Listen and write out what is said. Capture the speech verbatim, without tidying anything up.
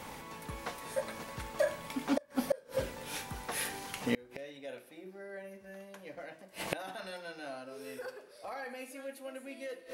You okay? You got a fever or anything? You alright? No, no, no, no, I don't need it. Alright, Macy, which one did we get?